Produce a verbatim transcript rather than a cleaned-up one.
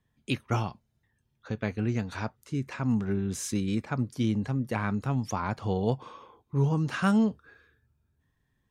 อีกรอบเคยไปกันหรือยังครับที่ถ้ำฤาษีถ้ำจีนถ้ำจามถ้ำฝาโถรวมทั้ง